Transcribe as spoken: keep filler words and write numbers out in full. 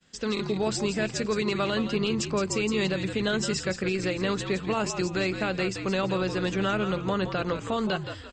Predstavnik u Bosni i Hercegovini Valentin Incko ocijenio je da bi financijska kriza i neuspjeh vlasti u B iH da ispune obaveze Međunarodnog monetarnog fonda